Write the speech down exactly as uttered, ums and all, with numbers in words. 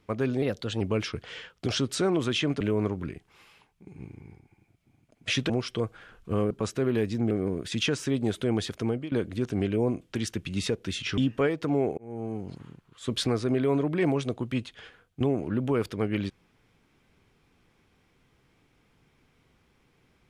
Модельный ряд тоже небольшой. Потому что цену зачем-то миллион рублей. Считаю, что э, поставили один миллион. Сейчас средняя стоимость автомобиля где-то миллион триста пятьдесят тысяч рублей. И поэтому, э, собственно, за миллион рублей можно купить ну, любой автомобиль.